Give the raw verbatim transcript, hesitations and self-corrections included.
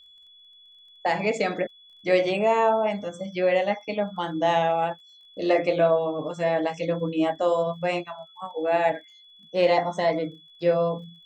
Sabes que siempre yo llegaba, entonces yo era la que los mandaba, la que los, o sea, la que los unía a todos, venga, vamos a jugar. Era, o sea, yo, yo